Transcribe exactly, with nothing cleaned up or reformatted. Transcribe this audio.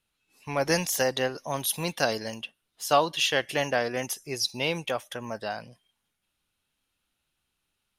Madan Saddle on Smith Island, South Shetland Islands is named after Madan.